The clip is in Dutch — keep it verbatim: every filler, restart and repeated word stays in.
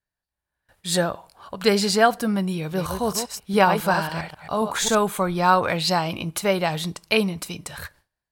Zo, op dezezelfde manier wil God, jouw Vader, ook zo voor jou er zijn in tweeduizend eenentwintig.